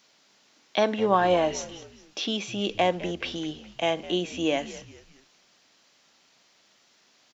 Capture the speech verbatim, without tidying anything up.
M U I S, T C M B P, and A C S.